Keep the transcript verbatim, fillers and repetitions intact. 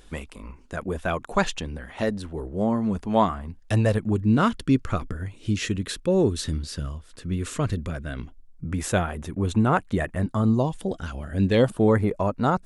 making that without question their heads were warm with wine, and that it would not be proper he should expose himself to be affronted by them. Besides, it was not yet an unlawful hour, and therefore he ought not